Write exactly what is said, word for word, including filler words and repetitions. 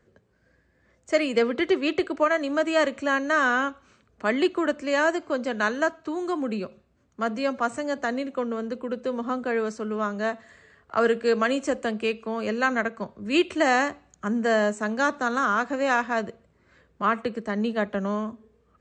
சரி, இதை விட்டுட்டு வீட்டுக்கு போனால் நிம்மதியாக இருக்கலான்னா பள்ளிக்கூடத்துலையாவது கொஞ்சம் நல்லா தூங்க முடியும். மதியம் பசங்க தண்ணீர் கொண்டு வந்து கொடுத்து முகம் கழுவ சொல்லுவாங்க, அவருக்கு மணி சத்தம் கேட்கும், எல்லாம் நடக்கும். வீட்டில் அந்த சங்காத்தம்லாம் ஆகவே ஆகாது. மாட்டுக்கு தண்ணி காட்டணும்,